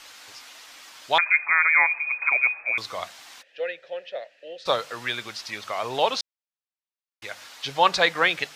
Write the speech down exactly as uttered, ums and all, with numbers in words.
One guy. Johnny Concha, also a really good steals guy. A lot of here. Javonte Green can